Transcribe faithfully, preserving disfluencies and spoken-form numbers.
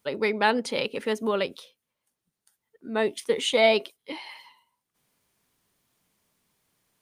like romantic. It feels more like moats that shake.